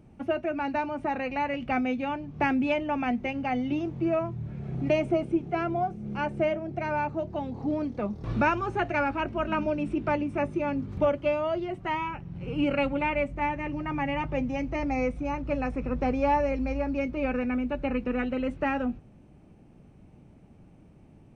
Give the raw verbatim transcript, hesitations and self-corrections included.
Nosotros mandamos a arreglar el camellón, también lo mantengan limpio. Necesitamos hacer un trabajo conjunto. Vamos a trabajar por la municipalización, porque hoy está irregular, está de alguna manera pendiente, me decían que en la Secretaría del Medio Ambiente y Ordenamiento Territorial del Estado.